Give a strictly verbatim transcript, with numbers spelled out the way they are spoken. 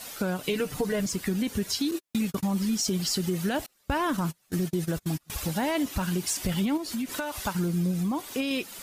Et le problème, c'est que les petits, ils grandissent et ils se développent par le développement corporel, par l'expérience du corps, par le mouvement. Et